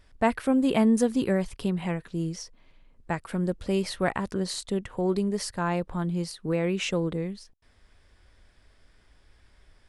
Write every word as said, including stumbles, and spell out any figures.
Back from the ends of the earth came Heracles, back from the place where Atlas stood holding the sky upon his weary shoulders.